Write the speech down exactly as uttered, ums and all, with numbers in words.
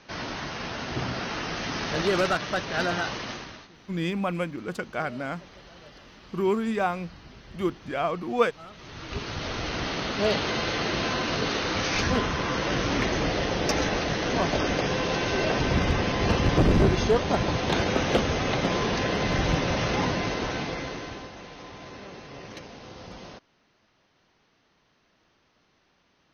นี้มันมันหยุดราชการนะรู้หรือยังหยุดยาวด้วย